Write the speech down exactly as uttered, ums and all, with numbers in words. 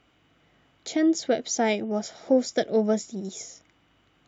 Chen's website was hosted overseas.